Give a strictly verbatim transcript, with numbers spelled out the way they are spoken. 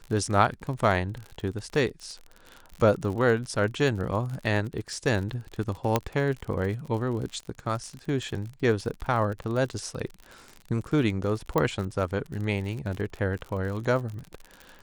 It is not confined to the states, but the words are general and extend to the whole territory over which the Constitution gives it power to legislate, including those portions of it remaining under territorial government.